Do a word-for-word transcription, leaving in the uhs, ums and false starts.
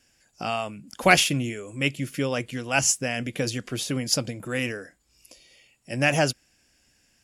um, question you, make you feel like you're less than because you're pursuing something greater. And that has